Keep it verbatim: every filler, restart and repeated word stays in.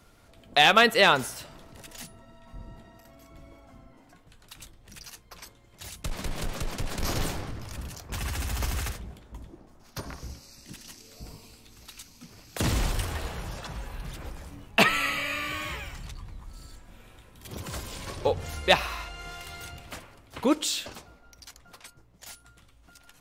Er meint's ernst. Oh, ja. Gut.